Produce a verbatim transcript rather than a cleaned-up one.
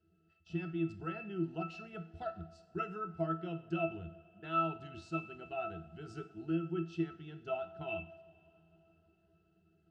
Champion's brand new luxury apartments, River Park of Dublin. Now do something about it. Visit live with champion dot com.